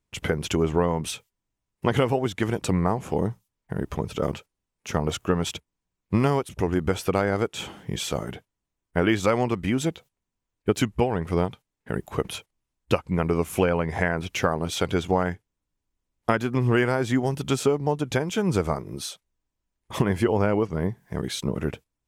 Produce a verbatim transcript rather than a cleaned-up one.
which pins to his robes. I could have always given it to Malfoy, Harry pointed out. Charles grimaced. No, it's probably best that I have it, he sighed. At least I won't abuse it. You're too boring for that, Harry quipped, ducking under the flailing hands Charles sent his way. I didn't realize you wanted to serve more detentions, Evans. Only if you're there with me, Harry snorted.